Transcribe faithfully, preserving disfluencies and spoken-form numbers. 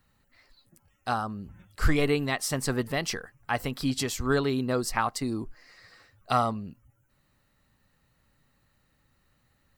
um, creating that sense of adventure. I think he just really knows how to um,